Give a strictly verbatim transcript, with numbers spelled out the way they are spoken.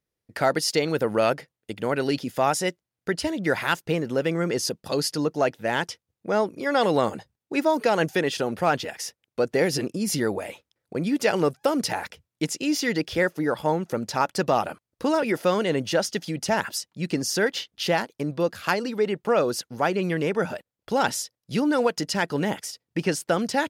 A carpet stain with a rug? Ignored a leaky faucet? Pretended your half-painted living room is supposed to look like that? Well, you're not alone. We've all got unfinished home projects, but there's an easier way. When you download Thumbtack, it's easier to care for your home from top to bottom. Pull out your phone and in just a few taps, you can search, chat, and book highly rated pros right in your neighborhood. Plus, you'll know what to tackle next because Thumbtack